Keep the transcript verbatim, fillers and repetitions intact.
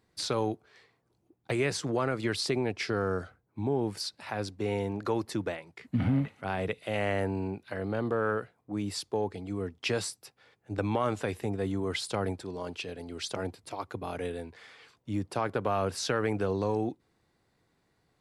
So I guess one of your signature moves has been GoToBank, mm-hmm. right? And I remember we spoke and you were just in the month, I think, that you were starting to launch it and you were starting to talk about it. And you talked about serving the low